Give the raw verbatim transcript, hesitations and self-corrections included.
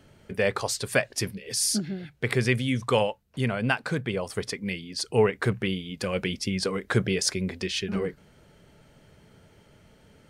their cost effectiveness. Mm-hmm. Because if you've got, you know, and that could be arthritic knees, or it could be diabetes, or it could be a skin condition, mm. or it